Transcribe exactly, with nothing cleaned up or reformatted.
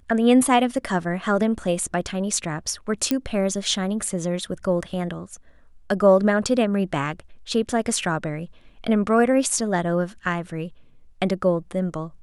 On the inside of the cover, held in place by tiny straps, were two pairs of shining scissors with gold handles, a gold-mounted emery bag shaped like a strawberry, an embroidery stiletto of ivory, and a gold thimble.